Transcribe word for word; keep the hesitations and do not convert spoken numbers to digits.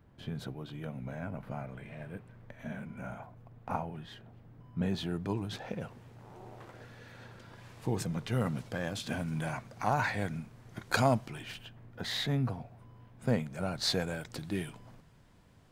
Since I was a young man, I finally had it, and uh, I was miserable as hell. Fourth of my term had passed, and uh, I hadn't accomplished a single thing that I'd set out to do.